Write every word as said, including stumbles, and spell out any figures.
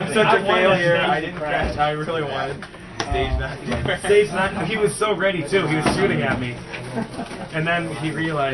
I'm such a failure. I didn't crash. I really wanted stage knocked. Stage knocked. He was so ready too. He was shooting at me, and then he realized.